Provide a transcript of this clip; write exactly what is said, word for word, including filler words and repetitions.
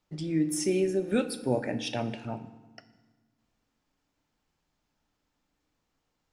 Diözese Würzburg entstammt haben.